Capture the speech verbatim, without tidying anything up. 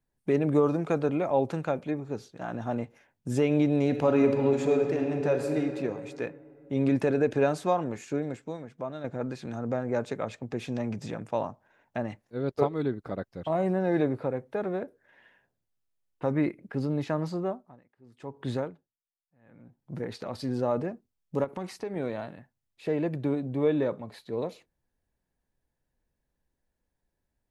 Benim gördüğüm kadarıyla altın kalpli bir kız. Yani hani zenginliği, parayı, pulu, şöhreti elinin tersiyle itiyor. İşte İngiltere'de prens varmış, şuymuş, buymuş. Bana ne kardeşim? Hani ben gerçek aşkın peşinden gideceğim falan. Yani Evet, ö- tam öyle bir karakter. aynen öyle bir karakter ve tabii kızın nişanlısı da hani kız çok güzel e, ve işte asilzade bırakmak istemiyor yani. Şeyle bir dü düello yapmak istiyorlar.